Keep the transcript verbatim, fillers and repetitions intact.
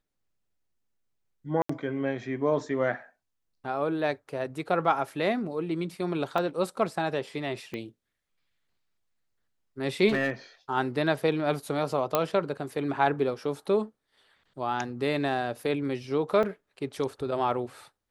ممكن، ماشي، باصي واحد. هقول لك هديك اربع افلام وقول لي مين فيهم اللي خد الاوسكار سنة عشرين عشرين. ماشي. ماشي. عندنا فيلم ألف وتسعمية وسبعتاشر، ده كان فيلم حربي لو شفته. وعندنا فيلم الجوكر، اكيد شفته، ده معروف.